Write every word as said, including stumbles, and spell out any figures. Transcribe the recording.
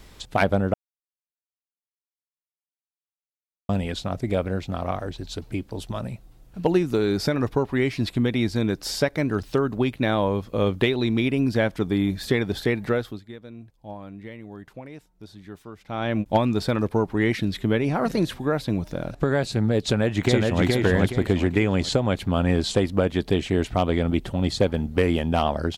five hundred dollars money. It's not the governor's, not ours. It's the people's money. I believe the Senate Appropriations Committee is in its second or third week now of, of daily meetings after the State of the State address was given on January twentieth. This is your first time on the Senate Appropriations Committee. How are things progressing with that? Progressing. It's an educational, it's an educational experience, experience because you're dealing with so much money. The state's budget this year is probably going to be twenty-seven billion dollars.